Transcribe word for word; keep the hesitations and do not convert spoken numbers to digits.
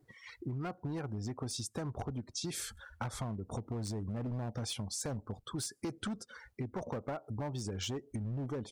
et maintenir des écosystèmes productifs afin de proposer une alimentation saine pour tous et toutes, et pourquoi pas d'envisager une nouvelle